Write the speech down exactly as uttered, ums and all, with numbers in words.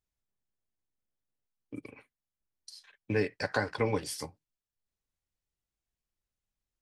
근데 약간 그런 거 있어.